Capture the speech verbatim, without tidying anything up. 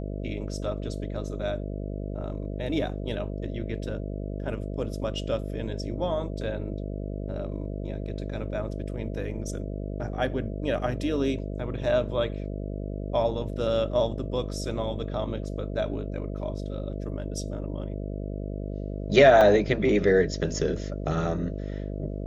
eating stuff just because of that. Um, and yeah, you know, you get to kind of put as much stuff in as you want, and um, yeah, get to kind of bounce between things. And I, I would, you know, ideally, I would have like all of the all of the books and all the comics, but that would that would cost a, a tremendous amount of money. Yeah, they can be very expensive. Um,